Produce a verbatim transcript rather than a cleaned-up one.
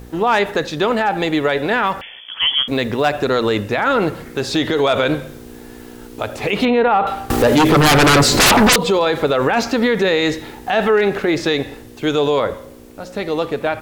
life that you don't have maybe right now, neglected or laid down the secret weapon, but taking it up, that you can have an unstoppable joy for the rest of your days, ever increasing through the Lord. Let's take a look at that.